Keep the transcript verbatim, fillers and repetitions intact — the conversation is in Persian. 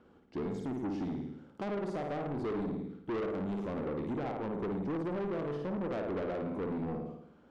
جنس می‌فروشیم، قرار سفر می‌ذاریم، دورهمی خانوادگی برپا می‌کنیم، جزوه‌های دانشگاه رو رد و بدل می‌کنیم و